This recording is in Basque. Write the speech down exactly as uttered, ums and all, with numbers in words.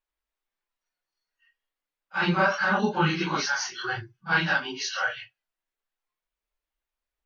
Hainbat kargu politiko izan zituen, baita ministro ere.